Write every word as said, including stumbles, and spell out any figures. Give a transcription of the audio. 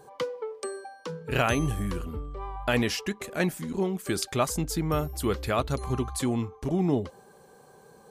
Reinhören. Eine Stückeinführung fürs Klassenzimmer zur Theaterproduktion Bruno.